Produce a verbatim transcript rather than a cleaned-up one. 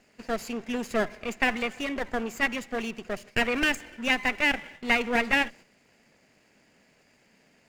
incluso estableciendo comisarios políticos, además de atacar la igualdad